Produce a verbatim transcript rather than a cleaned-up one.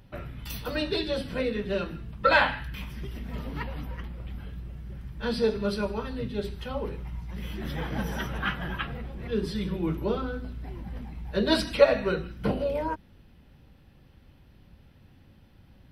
I mean, they just painted him black. I said to myself, why didn't they just tow him? Didn't see who it was. And this cat went, boom.